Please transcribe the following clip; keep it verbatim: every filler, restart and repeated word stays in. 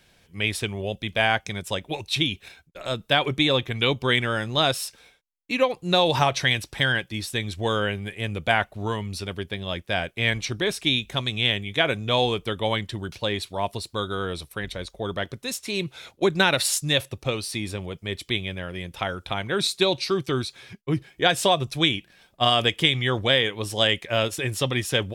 Mason won't be back. And it's like, well, gee, uh, that would be like a no-brainer unless you don't know how transparent these things were in, in the back rooms and everything like that. And Trubisky coming in, you got to know that they're going to replace Roethlisberger as a franchise quarterback. But this team would not have sniffed the postseason with Mitch being in there the entire time. There's still truthers. Yeah, I saw the tweet uh, that came your way. It was like, uh, and somebody said,